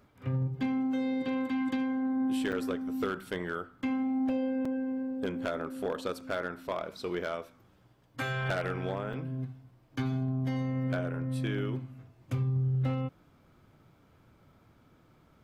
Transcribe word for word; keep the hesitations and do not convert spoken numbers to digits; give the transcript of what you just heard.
The share is like the third finger in pattern four, so that's pattern five. So we have pattern one, pattern two,